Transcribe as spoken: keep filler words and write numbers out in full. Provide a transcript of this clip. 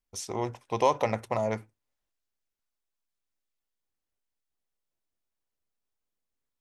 بس قلت كنت متوقع انك تكون عارف.